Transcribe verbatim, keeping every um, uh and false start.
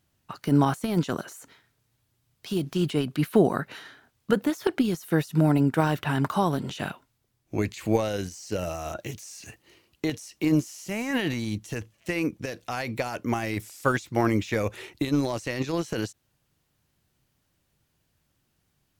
in Los Angeles. He had D J'd before, but this would be his first morning drive time call-in show. Which was, uh, it's, it's insanity to think that I got my first morning show in Los Angeles at a